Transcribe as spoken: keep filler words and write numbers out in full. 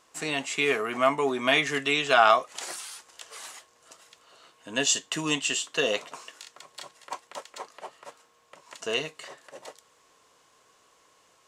inch here. Remember, we measured these out, and this is two inches thick. Thick.